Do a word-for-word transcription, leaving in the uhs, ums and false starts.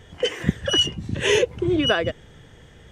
Can you do that again?